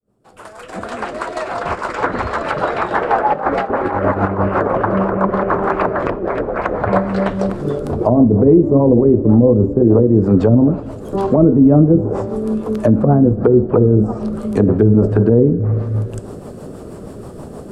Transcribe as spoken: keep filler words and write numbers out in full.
On the bass, all the way from Motor City, ladies and gentlemen, one of the youngest and finest bass players in the business today,